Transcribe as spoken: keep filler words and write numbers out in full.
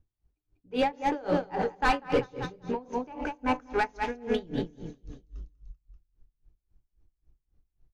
They are served as a side dish with most Tex-Mex restaurant meals.